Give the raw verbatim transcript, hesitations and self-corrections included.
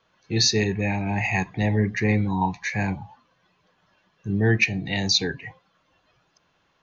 You said that I had never dreamed of travel, the merchant answered.